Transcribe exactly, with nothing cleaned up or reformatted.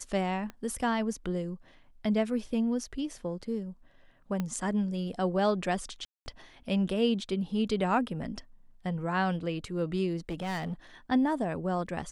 fair, the sky was blue, and everything was peaceful, too, when suddenly a well-dressed gent engaged in heated argument, and roundly to abuse began another well-dressed